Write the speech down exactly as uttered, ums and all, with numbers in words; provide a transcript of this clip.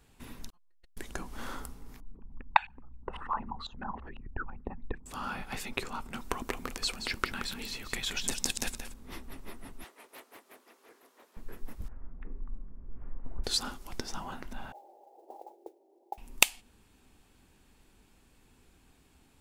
Bingo. The final smell for you to identify. I think you'll have no problem with this one. It should be nice and easy. Okay, so sniff, sniff, sniff, sniff. What does that? What does that one? Uh...